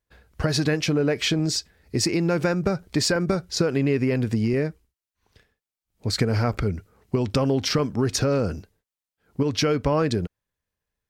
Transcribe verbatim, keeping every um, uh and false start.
Presidential elections, is it in November, December? Certainly near the end of the year. What's going to happen? Will Donald Trump return? Will Joe Biden?